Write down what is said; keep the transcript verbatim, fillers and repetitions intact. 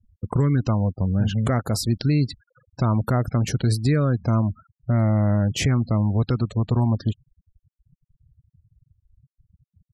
Кроме там, вот, там, знаешь, mm-hmm. как осветлить, там, как там что-то сделать, там, э, чем там вот этот вот ром отличается.